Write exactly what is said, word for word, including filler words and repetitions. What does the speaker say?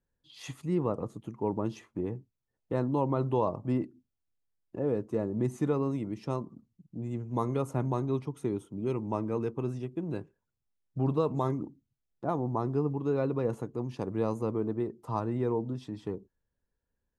çiftliği var, Atatürk Orman Çiftliği. Yani normal doğa. Bir, evet, yani mesire alanı gibi. Şu an bir mangal, sen mangalı çok seviyorsun biliyorum. Mangal yaparız diyecektim de. Burada mang ya ama mangalı burada galiba yasaklamışlar. Biraz daha böyle bir tarihi yer olduğu için şey.